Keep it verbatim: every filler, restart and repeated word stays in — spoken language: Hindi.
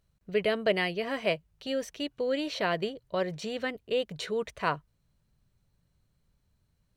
विडंबना यह है कि उसकी पूरी शादी और जीवन एक झूठ था।